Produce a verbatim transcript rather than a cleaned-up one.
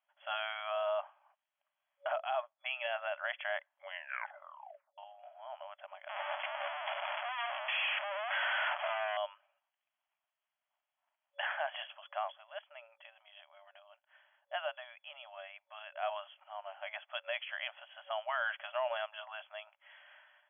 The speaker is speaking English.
So, uh, uh, being out of that racetrack, oh, I don't know what time I got. Um, I just was constantly listening to the music we were doing, as I do anyway, but I was, I don't know, I guess putting extra emphasis on words, because normally I'm just listening